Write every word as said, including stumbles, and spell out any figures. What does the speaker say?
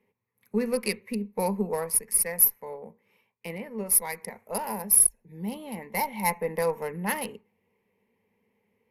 We look at people who are successful, and it looks like to us, man, that happened overnight.